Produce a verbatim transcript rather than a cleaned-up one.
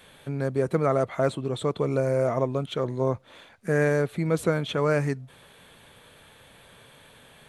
إن بيعتمد على ابحاث ودراسات ولا على الله ان شاء الله؟ آه، في مثلا شواهد؟